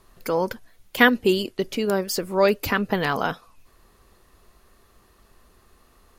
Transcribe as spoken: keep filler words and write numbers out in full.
Titled "Campy: The Two Lives of Roy Campanella".